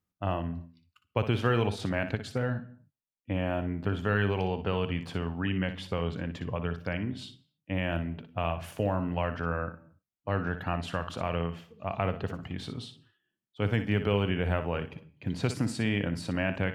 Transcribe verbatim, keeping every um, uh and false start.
Um, but there's very little semantics there, and there's very little ability to remix those into other things and uh, form larger larger constructs out of uh, out of different pieces. So I think the ability to have like consistency and semantics